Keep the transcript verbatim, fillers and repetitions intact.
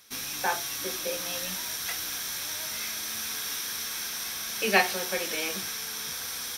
That's this big maybe. He's actually pretty big.